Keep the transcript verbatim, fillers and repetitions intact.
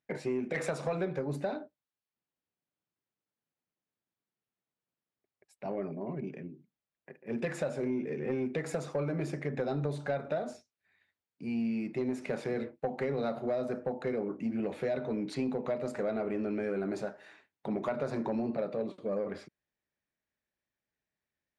Si el Texas Hold'em te gusta, está bueno, ¿no? El, el- el Texas, el, el- el Texas Hold'em ese que te dan dos cartas y tienes que hacer póker o dar jugadas de póker o- y blofear con cinco cartas que van abriendo en medio de la mesa, como cartas en común para todos los jugadores.